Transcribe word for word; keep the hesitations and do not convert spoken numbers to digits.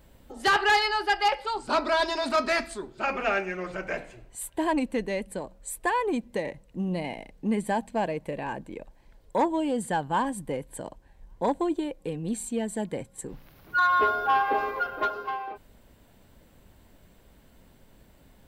Zabranjeno za decu! Zabranjeno za decu! Zabranjeno za decu! Stanite, deco, stanite! Ne, ne zatvarajte radio. Ovo je za vas, deco. Ovo je emisija za decu.